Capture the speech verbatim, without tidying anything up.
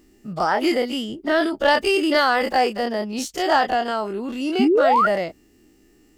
ಬಾಲ್ಯದಲ್ಲಿ ನಾನು ಪ್ರತಿದಿನ ಆಡ್ತಾ ಇದ್ದ ನನ್ ಇಷ್ಟದ ಆಟನ ಅವ್ರು ರೀಮೇಕ್ ಮಾಡಿದ್ದಾರೆ.